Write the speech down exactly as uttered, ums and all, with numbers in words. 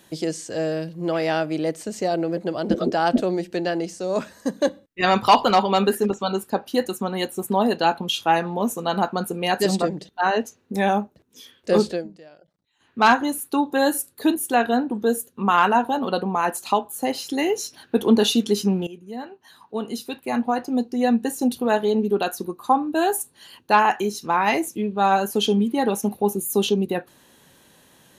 Ist äh, Neujahr wie letztes Jahr, nur mit einem anderen Datum. Ich bin da nicht so. Ja, man braucht dann auch immer ein bisschen, bis man das kapiert, dass man jetzt das neue Datum schreiben muss und dann hat man es im März irgendwann geschnallt. Ja. Das und stimmt, ja. Maris, du bist Künstlerin, du bist Malerin oder du malst hauptsächlich mit unterschiedlichen Medien. Und ich würde gern heute mit dir ein bisschen drüber reden, wie du dazu gekommen bist, da ich weiß über Social Media, du hast ein großes Social Media